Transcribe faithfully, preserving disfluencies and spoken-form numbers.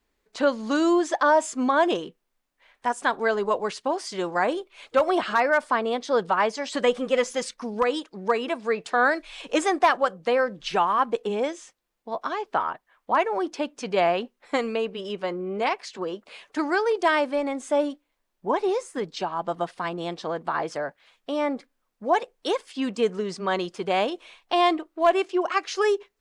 to lose us money. That's not really what we're supposed to do, right? Don't we hire a financial advisor so they can get us this great rate of return? Isn't that what their job is? Well, I thought, why don't we take today and maybe even next week to really dive in and say, what is the job of a financial advisor? And what if you did lose money today? And what if you actually